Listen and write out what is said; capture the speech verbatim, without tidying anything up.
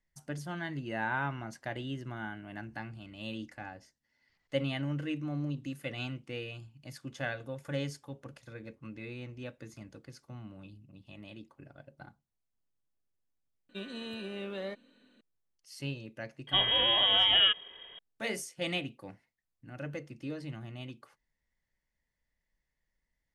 personalidad, más carisma, no eran tan genéricas, tenían un ritmo muy diferente, escuchar algo fresco, porque el reggaetón de hoy en día pues siento que es como muy, muy genérico, la verdad. Sí, prácticamente me parece. Pues genérico, no repetitivo, sino genérico.